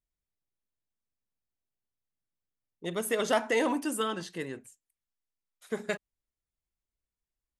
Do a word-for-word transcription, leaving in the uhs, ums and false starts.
E você, eu já tenho há muitos anos, querido.